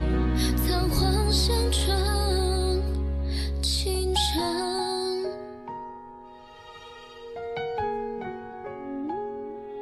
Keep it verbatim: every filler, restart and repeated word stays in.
仓皇现成倾城。